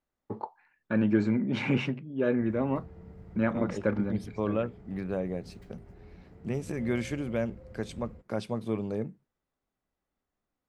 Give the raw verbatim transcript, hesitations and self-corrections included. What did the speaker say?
Çok hani gözüm gelmedi ama ne Ha, yapmak isterdim ekstrem demek istedim. sporlar güzel gerçekten. Neyse görüşürüz, ben kaçmak kaçmak zorundayım.